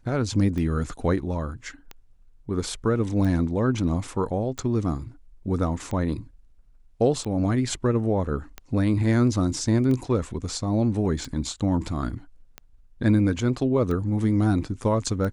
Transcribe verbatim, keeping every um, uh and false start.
That has made the earth quite large, with a spread of land large enough for all to live on, without fighting. Also a mighty spread of water, laying hands on sand and cliff with a solemn voice in storm time, and in the gentle weather moving men to thoughts of